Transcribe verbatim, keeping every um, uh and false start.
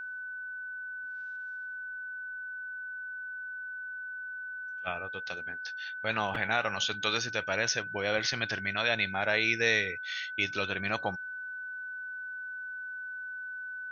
Claro, totalmente. Bueno, Genaro, no sé entonces si te parece, voy a ver si me termino de animar ahí de y lo termino con